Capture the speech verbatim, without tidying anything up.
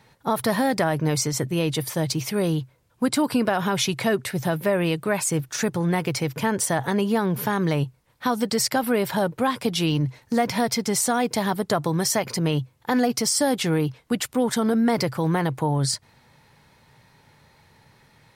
after her diagnosis at the age of thirty-three. We're talking about how she coped with her very aggressive triple-negative cancer and a young family, how the discovery of her B R C A gene led her to decide to have a double mastectomy and later surgery which brought on a medical menopause.